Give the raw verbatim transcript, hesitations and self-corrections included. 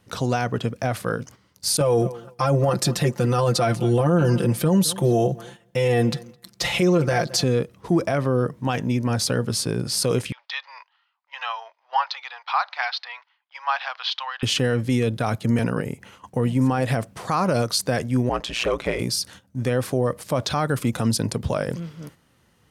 collaborative effort. So I want to take the knowledge I've learned in film school and tailor that to whoever might need my services. So if you didn't, you know, want to get in podcasting, you might have a story to share via documentary, or you might have products that you want to showcase. Therefore, photography comes into play. Mm-hmm.